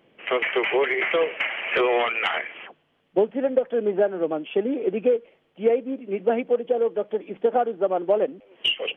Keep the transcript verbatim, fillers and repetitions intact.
সত্য গঠিত এবং অন্যায়। বলছিলেন ডক্টর মিজানুর রহমান শেলী। এদিকে টিআইবির নির্বাহী পরিচালক ডক্টর ইফতেখারুজ্জামান বলেন,